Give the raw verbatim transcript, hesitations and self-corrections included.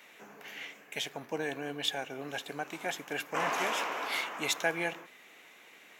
que se compone de nueve mesas redondas temáticas y tres ponencias, y está abierto